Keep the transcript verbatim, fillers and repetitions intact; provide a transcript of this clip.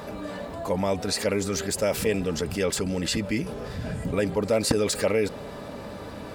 com altres carrers doncs, que està fent doncs, aquí al seu municipi. La importància dels carrers